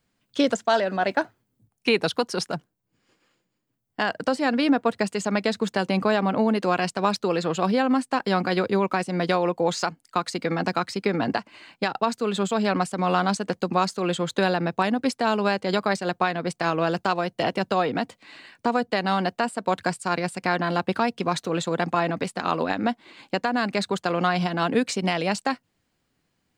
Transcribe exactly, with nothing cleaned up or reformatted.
Kiitos paljon, Marika. Kiitos kutsusta. Tosiaan viime podcastissa me keskusteltiin Kojamon uunituoreesta vastuullisuusohjelmasta, jonka julkaisimme joulukuussa kaksituhattakaksikymmentä. Ja vastuullisuusohjelmassa me ollaan asetettu vastuullisuustyöllemme painopistealueet ja jokaiselle painopistealueelle tavoitteet ja toimet. Tavoitteena on, että tässä podcast-sarjassa käydään läpi kaikki vastuullisuuden painopistealueemme. Ja tänään keskustelun aiheena on yksi neljästä.